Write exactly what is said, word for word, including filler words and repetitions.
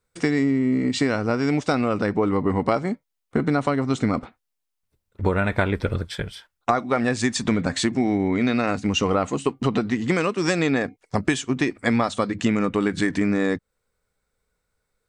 δεύτερη σειρά. Δηλαδή δεν μου φτάνουν όλα τα υπόλοιπα που έχω πάθει. Πρέπει να φάω και αυτό στη μάπα. Μπορεί να είναι καλύτερο, δεν ξέρεις. Άκουγα μια συζήτηση το μεταξύ που είναι ένας δημοσιογράφος. Το, το, το αντικείμενο του δεν είναι. Θα πεις ότι εμάς το αντικείμενο το legit είναι